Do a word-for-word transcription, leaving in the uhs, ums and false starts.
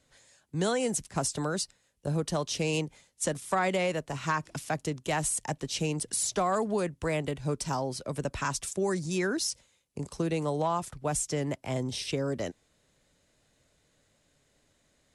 millions of customers. The hotel chain said Friday that the hack affected guests at the chain's Starwood-branded hotels over the past four years, including Aloft, Westin, and Sheraton.